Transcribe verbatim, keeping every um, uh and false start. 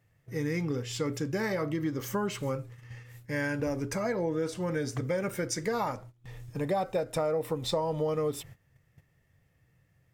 in English. So today I'll give you the first one, and uh, the title of this one is The Benefits of God. And I got that title from Psalm one oh three.